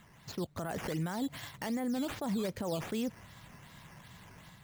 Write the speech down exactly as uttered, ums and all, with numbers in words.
سوق رأس المال أن المنصة هي كوسيط